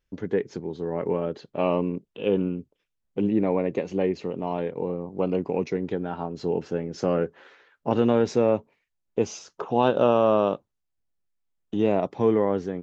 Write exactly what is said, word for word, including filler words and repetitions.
Predictable is the right word. Um, in you know when it gets later at night or when they've got a drink in their hand, sort of thing. So I don't know. It's a it's quite a yeah a polarizing